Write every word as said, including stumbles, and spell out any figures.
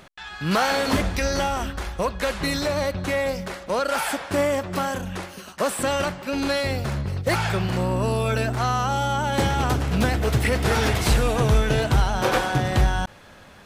मैं निकला ओ गड्डी लेके ओ रास्ते पर ओ सड़क में एक मोड़ आया, मैं उठे दिल छोड़ आया।